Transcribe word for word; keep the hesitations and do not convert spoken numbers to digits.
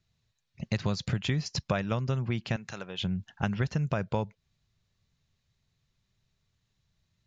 It was produced by London Weekend Television and written by Bob